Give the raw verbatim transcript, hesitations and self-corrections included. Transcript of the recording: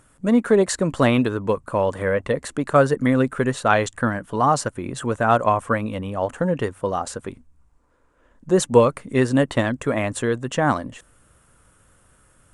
Many critics complained of the book called Heretics because it merely criticized current philosophies without offering any alternative philosophy. This book is an attempt to answer the challenge.